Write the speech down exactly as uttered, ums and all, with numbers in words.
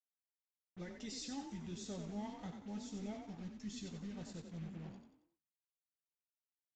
La question est de savoir à quoi cela aurait pu servir à cet endroit.